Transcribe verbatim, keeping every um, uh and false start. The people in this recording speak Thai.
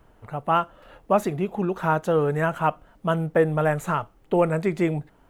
ครับว่าว่าสิ่งที่คุณลูกค้าเจอเนี่ยครับมันเป็นแมลงสาบตัวนั้นจริง